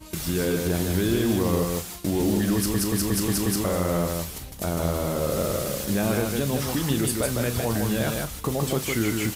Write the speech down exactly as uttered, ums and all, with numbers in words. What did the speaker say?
d'y, d'y arriver, où, euh, où, où il ose, ose, ose, ose, ose, ose euh, euh, il y a un rêve bien enfoui, mais il n'ose pas le mettre en lumière. Comment toi tu, tu